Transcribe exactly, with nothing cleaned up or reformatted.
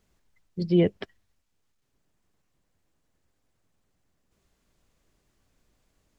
مش ديت.